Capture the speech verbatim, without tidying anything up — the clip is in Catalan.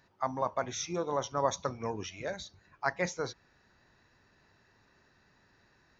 Amb l'aparició de les noves tecnologies, aquestes